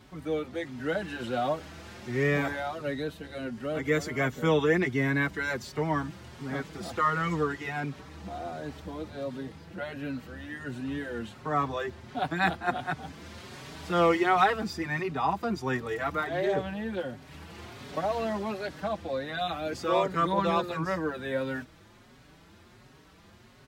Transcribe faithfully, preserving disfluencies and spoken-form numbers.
With those big dredges out. Yeah. Out, I guess they're going to dredge. I guess it got filled in again after that storm. They have to start over again. I suppose they'll be dredging for years and years. Probably. So, you know, I haven't seen any dolphins lately. How about I you? I haven't either. Well, there was a couple, yeah. I saw going, a couple going dolphins in the river the other